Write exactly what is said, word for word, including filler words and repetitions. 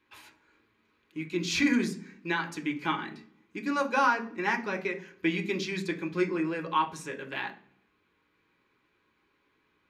You can choose not to be kind. You can love God and act like it, but you can choose to completely live opposite of that.